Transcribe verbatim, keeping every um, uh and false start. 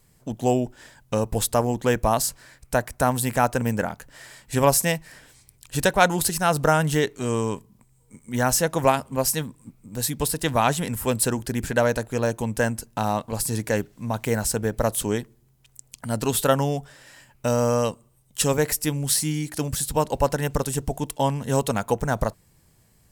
útlou postavou, útlej pas, tak tam vzniká ten mindrák. Že vlastně, že taková dvoustečná zbraň, že uh, já si jako vla, vlastně ve své podstatě vážím influencerů, kteří předávají takovýhle content a vlastně říkají, makej na sebe, pracuj. Na druhou stranu uh, člověk s tím musí k tomu přistupovat opatrně, protože pokud on jeho to nakopne a pracuje,